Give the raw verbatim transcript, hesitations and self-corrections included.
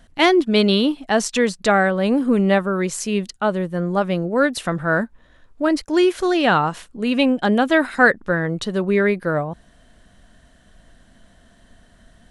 And Minnie, Esther's darling, who never received other than loving words from her, went gleefully off, leaving another heartburn to the weary girl.